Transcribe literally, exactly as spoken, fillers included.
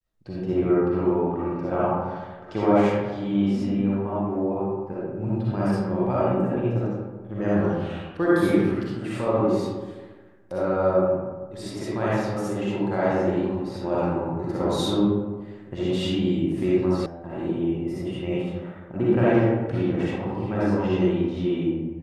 do interior pro, pro litoral, que eu acho que seria uma boa, muito mais pro meu pai e também tanto pra minha mãe. Por quê? Por que eu te falo isso? Ah, eu sei que você conhece bastante locais aí, como você mora no litoral sul. A gente fez uma viagem aí recentemente, ali pra Ilha do Prima, acho que é um pouquinho mais longe aí